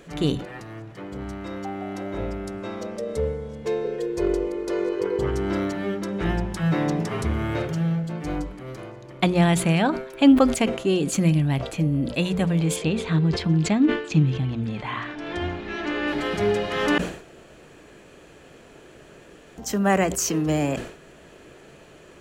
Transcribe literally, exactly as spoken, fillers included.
Oke. 안녕하세요. 행복찾기 진행을 맡은 에이더블유씨에이 사무총장 진미경입니다. 주말 아침에